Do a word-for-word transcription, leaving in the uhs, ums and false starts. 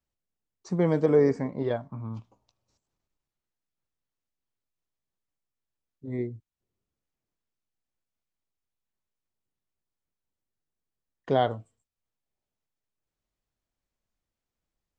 Simplemente lo dicen y ya. Ujú. Y claro.